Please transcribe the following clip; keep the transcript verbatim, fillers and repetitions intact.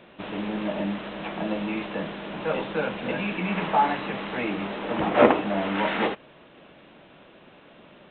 And, and they use them. So, if, if, you, if you could banish a freeze from the dictionary, what would